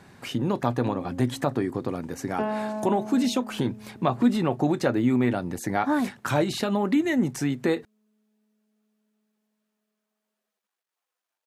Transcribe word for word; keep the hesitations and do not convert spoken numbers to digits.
品の建物ができたということなんですが、この富士食品、まあ、富士の昆布茶で有名なんですが、はい、会社の理念について